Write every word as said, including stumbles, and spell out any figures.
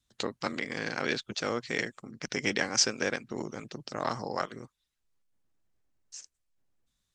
Tú también eh, había escuchado que como que te querían ascender en tu, en tu trabajo o algo.